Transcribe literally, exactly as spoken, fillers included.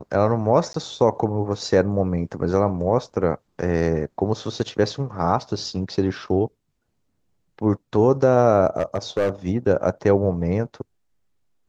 ela não mostra só como você é no momento, mas ela mostra é, como se você tivesse um rastro assim que você deixou por toda a, a sua vida até o momento.